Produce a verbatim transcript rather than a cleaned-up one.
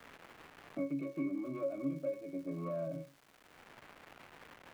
Así que sí, yo, a mí me parece que sería